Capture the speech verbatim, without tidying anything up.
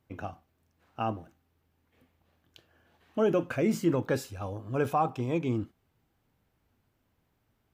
靠，阿門。我哋讀啟示錄嘅時候，我哋發現一件